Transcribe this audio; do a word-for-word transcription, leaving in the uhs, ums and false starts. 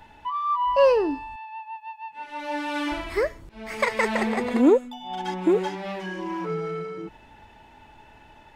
Hmm. Huh? Hmm? Hmm?